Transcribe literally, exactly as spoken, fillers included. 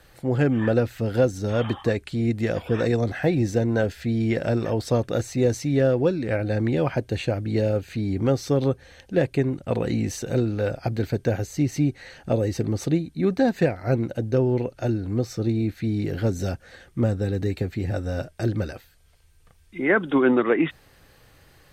مهم ملف غزة بالتأكيد يأخذ أيضا حيزا في الأوساط السياسية والإعلامية وحتى الشعبية في مصر، لكن الرئيس عبد الفتاح السيسي الرئيس المصري يدافع عن الدور المصري في غزة. ماذا لديك في هذا الملف؟ يبدو أن الرئيس